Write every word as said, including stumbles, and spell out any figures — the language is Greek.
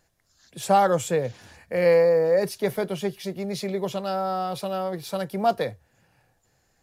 σάρωσε, ε, έτσι και φέτος έχει ξεκινήσει λίγο σαν να, σαν να, σαν να κοιμάται.